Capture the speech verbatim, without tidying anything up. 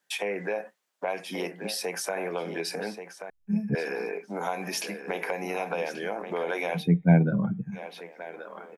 şeyde belki yetmiş seksen yıl öncesinin e, mühendislik mekaniğine dayanıyor. Böyle gerçekler de var. Yani. Gerçekler de var.